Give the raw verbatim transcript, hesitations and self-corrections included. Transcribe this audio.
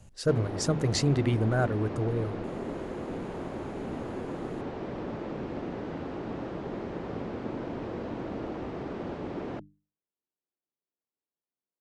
Suddenly, something seemed to be the matter with the whale.